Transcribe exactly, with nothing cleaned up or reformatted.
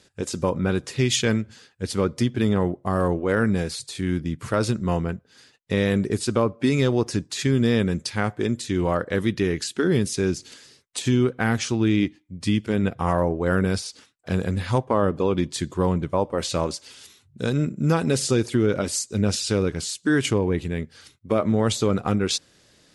It's about meditation. It's about deepening our, our awareness to the present moment. And it's about being able to tune in and tap into our everyday experiences to actually deepen our awareness and, and help our ability to grow and develop ourselves. And not necessarily through a, a necessarily like a spiritual awakening, but more so an understanding